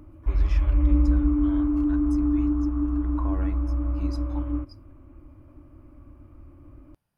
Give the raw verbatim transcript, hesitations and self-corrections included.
position data and activate the current gaze point.